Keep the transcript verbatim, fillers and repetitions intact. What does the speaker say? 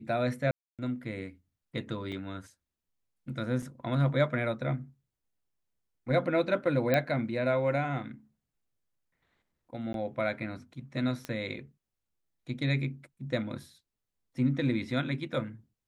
Estaba este random que, que tuvimos. Entonces, vamos a, voy a poner otra. Voy a poner otra, pero le voy a cambiar ahora como para que nos quite, no sé, ¿qué quiere que quitemos? ¿Cine y televisión? ¿Le quito?